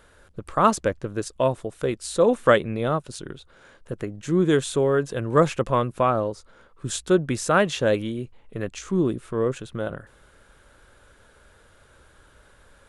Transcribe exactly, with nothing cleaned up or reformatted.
The prospect of this awful fate so frightened the officers that they drew their swords and rushed upon Files, who stood beside Shaggy in a truly ferocious manner.